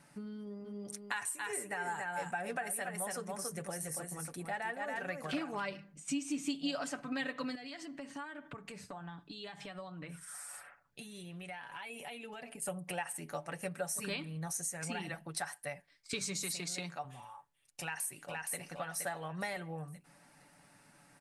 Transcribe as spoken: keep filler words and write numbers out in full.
Mm, así, así que nada, nada, eh, para mí me parece hermoso, hermoso, tipo, si te puedes eso, como quitar algo y recorrer. Qué guay. Sí, sí, sí. Y, o sea, ¿me recomendarías empezar por qué zona y hacia dónde? Y mira, hay, hay lugares que son clásicos, por ejemplo, ¿Ok? Sydney, no sé si alguna vez lo Sí. escuchaste. Sí, sí, sí, sí, Sydney es sí. como clásico, tenés que conocerlo. Melbourne,